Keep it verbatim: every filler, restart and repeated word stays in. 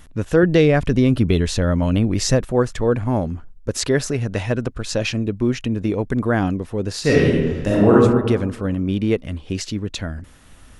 The third day after the incubator ceremony, we set forth toward home, but scarcely had the head of the procession debouched into the open ground before the city than orders were given for an immediate and hasty return.